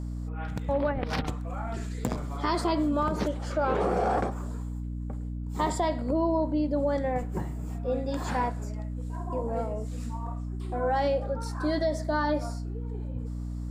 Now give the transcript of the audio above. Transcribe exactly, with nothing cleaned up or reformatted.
Oh wait. Hashtag monster truck. Hashtag who will be the winner in the chat below. Alright, let's do this, guys.